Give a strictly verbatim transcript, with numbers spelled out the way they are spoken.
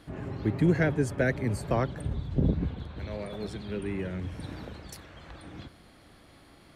We do have this back in stock. I know I wasn't really um,